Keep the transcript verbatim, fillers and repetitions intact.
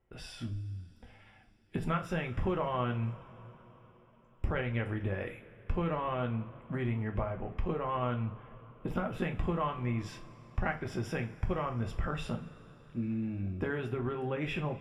this. It's not saying put on praying every day, put on reading your Bible, put on, it's not saying put on these practices, saying put on this person. Mm. There is the relational